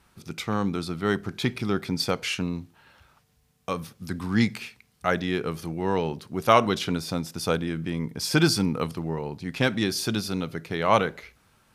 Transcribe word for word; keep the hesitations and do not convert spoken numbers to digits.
the term, there's a very particular conception of the Greek idea of the world, without which, in a sense, this idea of being a citizen of the world. You can't be a citizen of a chaotic